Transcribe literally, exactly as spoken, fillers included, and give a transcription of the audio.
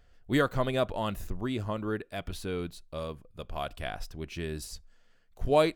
We are coming up on three hundred episodes of the podcast, which is quite